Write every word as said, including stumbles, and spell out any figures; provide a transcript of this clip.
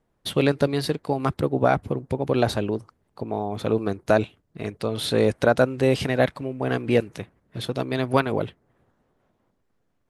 suelen también ser como más preocupadas por un poco por la salud, como salud mental. Entonces tratan de generar como un buen ambiente. Eso también es bueno igual.